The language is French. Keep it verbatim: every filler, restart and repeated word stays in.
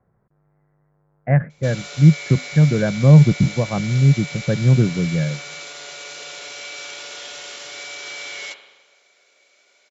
Erkan Klich obtient de la mort de pouvoir amener des compagnons de voyage.